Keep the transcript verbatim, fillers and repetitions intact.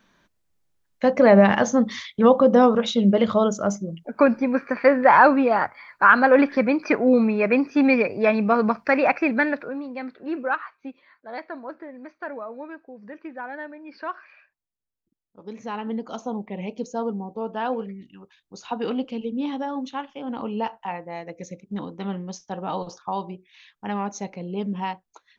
فاكره ده اصلا. الموقف ده ما بيروحش من بالي خالص اصلا. كنتي مستفزه قوي يعني. عمال اقول لك يا بنتي قومي يا بنتي م- يعني ب- بطلي اكل البان، لا تقومي من جنب تقولي براحتي، لغايه ما قلت للمستر واقومك وفضلتي زعلانه مني شهر. فضلت زعلانه منك اصلا وكرهاكي بسبب الموضوع ده وال- واصحابي يقول لي كلميها بقى ومش عارفه ايه، وانا اقول لا، ده ده كسفتني قدام المستر بقى واصحابي، وانا ما عدتش اكلمها.